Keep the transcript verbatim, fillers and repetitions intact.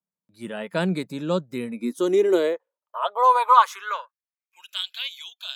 गिरायकान घेतिल्लो देणगेचो निर्णय आगळोवेगळो आशिल्लो, पूण तांकां येवकार.